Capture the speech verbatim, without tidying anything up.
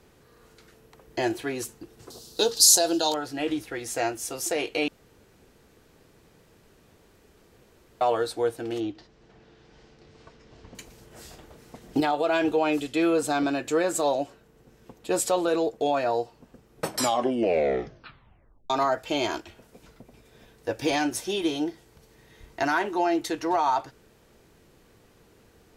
and three's, oops, seven dollars and eighty-three cents. So say eight dollars worth of meat. Now what I'm going to do is I'm going to drizzle just a little oil, not a lot, on our pan. The pan's heating, and I'm going to drop